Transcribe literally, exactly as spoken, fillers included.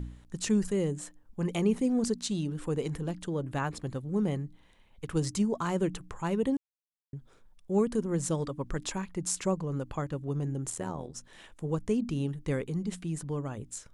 The truth is, when anything was achieved for the intellectual advancement of women, it was due either to private or to the result of a protracted struggle on the part of women themselves for what they deemed their indefeasible rights.